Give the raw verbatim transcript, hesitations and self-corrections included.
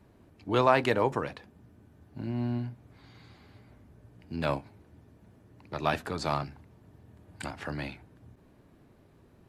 Will I get over it? Mm, no. But life goes on. Not for me.